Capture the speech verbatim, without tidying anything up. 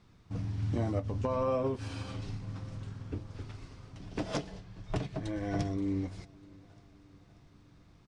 and up above, and